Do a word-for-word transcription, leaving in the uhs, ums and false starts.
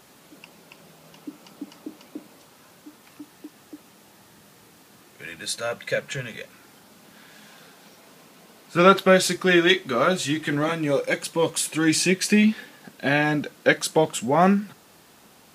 Ready to start capturing again. So that's basically it, guys. You can run your Xbox three sixty and Xbox One